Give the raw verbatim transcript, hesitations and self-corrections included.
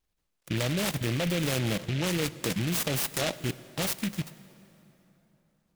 La mère de Madeleine, Ouellette Michalska, est institutrice.